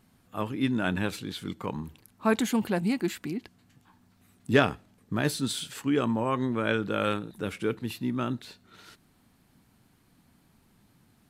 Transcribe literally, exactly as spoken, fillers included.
Auch Ihnen ein herzliches Willkommen. Heute schon Klavier gespielt? Ja, meistens früh am Morgen, weil da, da stört mich niemand.